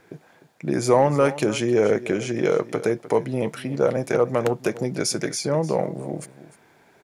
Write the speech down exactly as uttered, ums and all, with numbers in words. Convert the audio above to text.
les zones là, que j'ai euh, que j'ai euh, peut-être pas bien pris là, à l'intérieur de ma note technique de sélection. Donc, vous